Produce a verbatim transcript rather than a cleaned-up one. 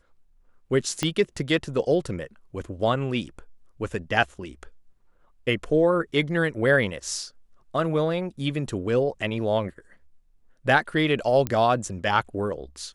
which seeketh to get to the ultimate with one leap, with a death leap. A poor, ignorant wariness, unwilling even to will any longer. That created all gods and back worlds.